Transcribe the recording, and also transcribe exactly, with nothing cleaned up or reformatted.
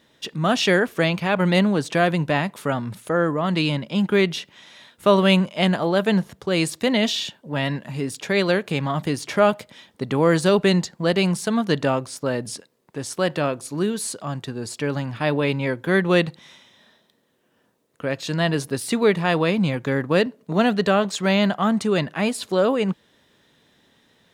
Musher, Frank Haberman, was driving back from Fur Rondy in Anchorage following an eleventh place finish when his trailer came off his truck. The doors opened, letting some of the dog sleds, the sled dogs loose onto the Sterling Highway near Girdwood. Correction, that is the Seward Highway near Girdwood. One of the dogs ran onto an ice floe in